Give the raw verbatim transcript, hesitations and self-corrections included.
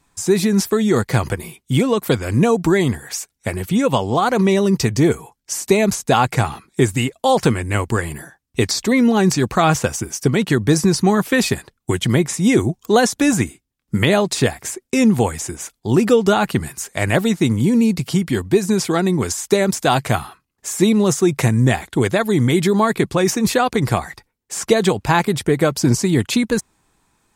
Decisions for your company. You look for the no-brainers. And if you have a lot of mailing to do, Stamps dot com is the ultimate no-brainer. It streamlines your processes to make your business more efficient, which makes you less busy. Mail checks, invoices, legal documents, and everything you need to keep your business running with Stamps dot com. Seamlessly connect with every major marketplace and shopping cart. Schedule package pickups and see your cheapest